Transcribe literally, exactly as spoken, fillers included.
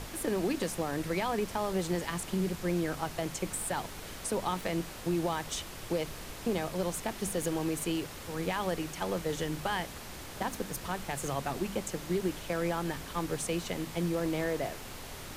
Listen, we just learned reality television is asking you to bring your authentic self. So often we watch with, you know, a little skepticism when we see reality television, but that's what this podcast is all about. We get to really carry on that conversation and your narrative.